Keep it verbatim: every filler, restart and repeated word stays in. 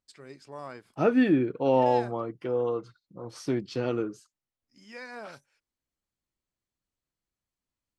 Straits live. Have you? Oh yeah. My god, I'm so jealous. Yeah.